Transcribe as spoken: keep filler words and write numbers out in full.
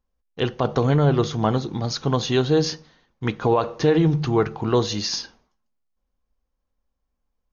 El patógeno de los humanos más conocido es Mycobacterium tuberculosis.